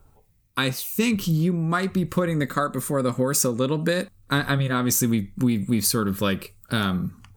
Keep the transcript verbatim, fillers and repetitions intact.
I think you might be putting the cart before the horse a little bit. I, I mean, obviously, we we we've sort of like um,